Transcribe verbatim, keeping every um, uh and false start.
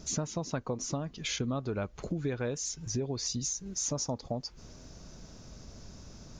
cinq cent cinquante-cinq chemin de la Prouveiresse, zéro six, cinq cent trente